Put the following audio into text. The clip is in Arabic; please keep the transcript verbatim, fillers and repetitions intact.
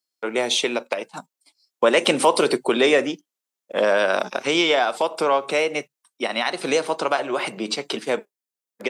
وليها الشلة بتاعتها. ولكن فترة الكلية دي هي فترة كانت يعني عارف اللي هي فترة بقى الواحد بيتشكل فيها